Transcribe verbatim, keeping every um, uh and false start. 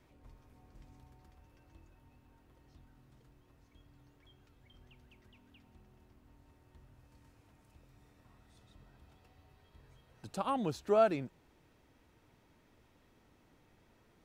The Tom was strutting